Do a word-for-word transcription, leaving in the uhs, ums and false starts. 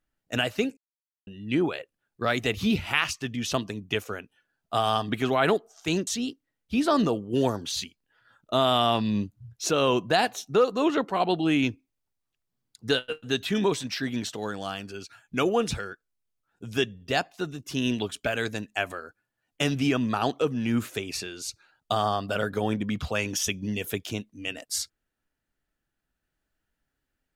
And I think he knew it, right? That he has to do something different um, because well, I don't think seat, he's on the warm seat. Um, so that's th- those are probably the the two most intriguing storylines. Is no one's hurt, the depth of the team looks better than ever, and the amount of new faces um, that are going to be playing significant minutes.